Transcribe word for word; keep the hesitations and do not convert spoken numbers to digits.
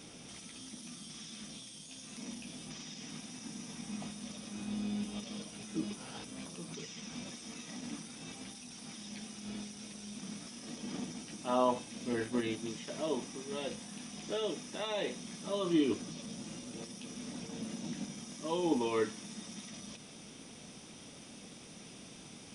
Oh, we're being shot. Oh, right. No, die! All of you! Oh, Lord.